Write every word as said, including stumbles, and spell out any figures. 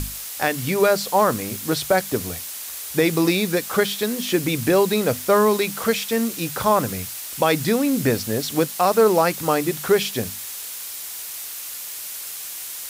and U S Army, respectively. They believe that Christians should be building a thoroughly Christian economy by doing business with other like-minded Christians.